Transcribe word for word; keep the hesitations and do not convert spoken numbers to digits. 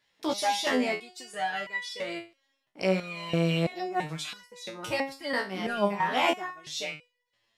את רוצה שאני אגיד שזה הרגע ש... רגע, אני חושבת שמות קפטן אמריקה, רגע, אבל ש...